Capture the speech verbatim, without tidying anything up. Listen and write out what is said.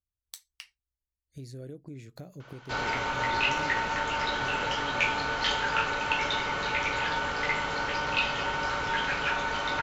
Eizooba ry'okwijuka okwetegeka